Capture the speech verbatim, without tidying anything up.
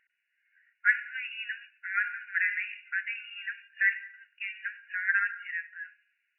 அன்பு எனும் தாழ்வு உடைமை அதை எனும் நட்பு என்னும் நாடாச்சிறப்பு.